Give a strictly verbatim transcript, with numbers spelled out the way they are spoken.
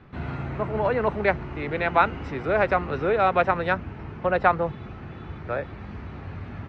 nó không lỗi nhưng nó không đẹp thì bên em bán chỉ dưới hai trăm, ở dưới ba trăm thôi nhá, hơn hai trăm thôi đấy.